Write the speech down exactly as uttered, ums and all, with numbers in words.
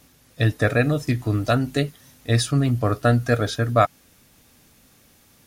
El terreno circundante es una importante reserva avícola.